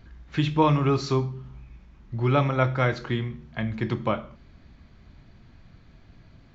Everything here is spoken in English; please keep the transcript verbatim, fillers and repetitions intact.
fishball noodle soup, Gula Melaka Ice Cream and Ketupat